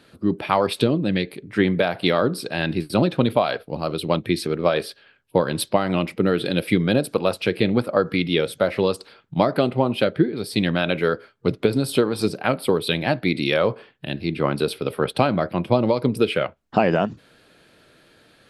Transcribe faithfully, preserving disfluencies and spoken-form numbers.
group Power Stone. They make dream backyards, and he's only twenty-five. We'll have his one piece of advice for inspiring entrepreneurs in a few minutes, but let's check in with our B D O specialist. Marc-Antoine Chaput is a senior manager with business services outsourcing at B D O, and he joins us for the first time. Marc-Antoine, welcome to the show. Hi, Dan.